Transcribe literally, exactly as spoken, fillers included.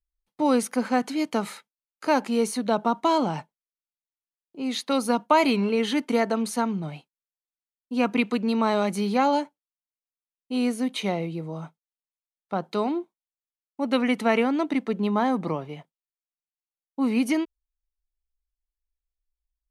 в поисках ответов, как я сюда попала и что за парень лежит рядом со мной. Я приподнимаю одеяло и изучаю его. Потом удовлетворенно приподнимаю брови. Увиден